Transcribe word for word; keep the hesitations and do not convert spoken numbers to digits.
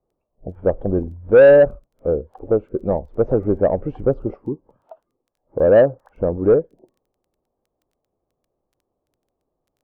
Donc je vais retomber le vert. Euh, pourquoi je fais... Non, c'est pas ça que je voulais faire. En plus, je sais pas ce que je fous. Voilà, je fais un boulet.